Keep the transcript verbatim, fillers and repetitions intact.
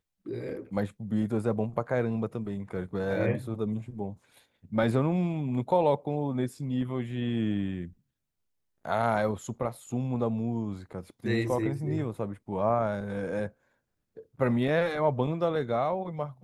Mas tipo, Beatles é bom pra caramba também, cara. Tipo, é É, absurdamente bom. Mas eu não, não coloco nesse nível de. Ah, é o suprassumo da música. Tipo, tem gente sei, que coloca sei, nesse sei. nível, sabe? Tipo, ah, é, é... Pra mim é é uma banda legal e marcou